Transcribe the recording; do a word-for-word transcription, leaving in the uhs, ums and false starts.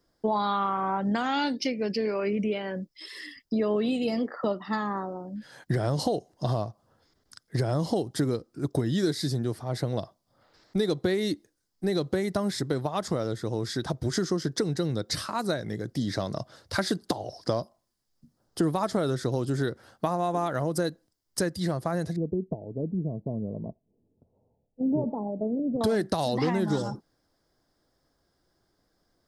哇，那这个就有一点，有一点可怕了。然后啊，然后这个诡异的事情就发生了，那个碑。那个碑当时被挖出来的时候是，它不是说是正正的插在那个地上的，它是倒的，就是挖出来的时候就是挖挖挖，然后在在地上发现它这个碑倒在地上放着了嘛，通过倒的那种，对，倒的那种，